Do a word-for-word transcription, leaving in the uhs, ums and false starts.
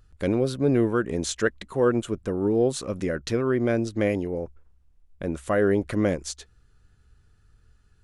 gun was maneuvered in strict accordance with the rules of the artilleryman's manual, and the firing commenced.